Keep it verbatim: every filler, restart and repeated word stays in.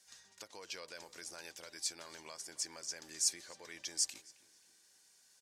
Također odajemo priznanje tradicionalnim vlasnicima zemlje i svih aboridžinskih